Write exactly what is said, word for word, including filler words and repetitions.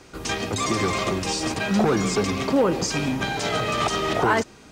Поперек кольцами. Кольцами. Кольцами.